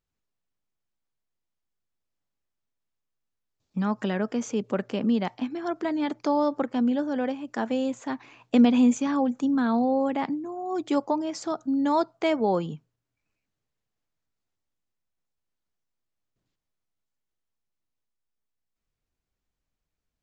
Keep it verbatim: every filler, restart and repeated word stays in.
No, claro que sí, porque mira, es mejor planear todo porque a mí los dolores de cabeza, emergencias a última hora, no, yo con eso no te voy.